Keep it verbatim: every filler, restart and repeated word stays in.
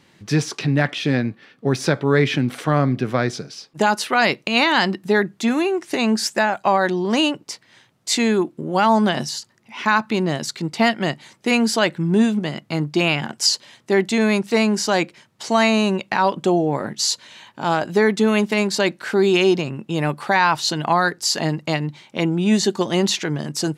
disconnection or separation from devices. That's right. And they're doing things that are linked to wellness, happiness, contentment, things like movement and dance. They're doing things like playing outdoors. Uh, they're doing things like creating, you know, crafts and arts and, and, and musical instruments and